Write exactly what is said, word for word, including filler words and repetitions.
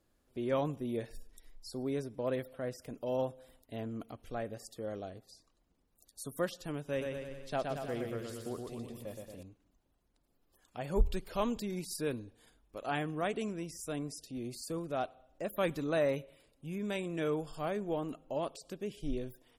beyond the youth, so we as a body of Christ can all um, apply this to our lives. So First Timothy chapter three, verse fourteen to fifteen. I hope to come to you soon, but I am writing these things to you so that if I delay, you may know how one ought to behave